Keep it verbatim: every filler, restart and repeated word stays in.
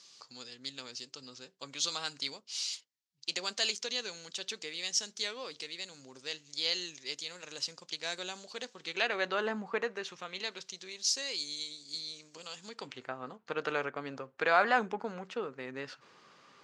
como del mil novecientos, no sé, o incluso más antiguo. Y te cuenta la historia de un muchacho que vive en Santiago y que vive en un burdel. Y él eh, tiene una relación complicada con las mujeres porque, claro, ve a todas las mujeres de su familia prostituirse y, y, bueno, es muy complicado, ¿no? Pero te lo recomiendo. Pero habla un poco mucho de, de eso.